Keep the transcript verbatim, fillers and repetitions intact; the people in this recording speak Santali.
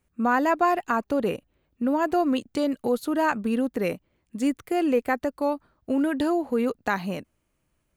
ᱢᱟᱞᱟᱵᱟᱨ ᱟᱛᱳ ᱨᱮ ᱱᱚᱣᱟ ᱫᱚ ᱢᱤᱫᱴᱟᱝ ᱚᱥᱩᱨᱟᱜ ᱵᱤᱨᱩᱫᱽ ᱨᱮ ᱡᱤᱛᱠᱟᱹᱨ ᱞᱮᱠᱟᱛᱮᱠᱚ ᱩᱱᱩᱰᱷᱟᱹᱣ ᱦᱩᱭᱩᱜ ᱛᱟᱦᱮᱸᱫ ᱾